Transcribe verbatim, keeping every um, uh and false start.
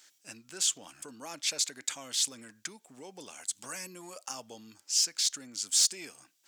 And this one from Rochester guitar slinger Duke Robillard's brand new album, Six Strings of Steel.